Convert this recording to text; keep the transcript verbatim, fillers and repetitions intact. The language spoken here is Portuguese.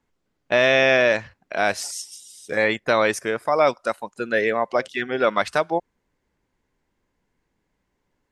É, as- é, então, é isso que eu ia falar. O que tá faltando aí é uma plaquinha melhor, mas tá bom.